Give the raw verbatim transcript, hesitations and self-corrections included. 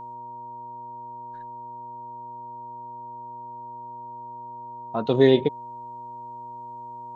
हाँ तो फिर एक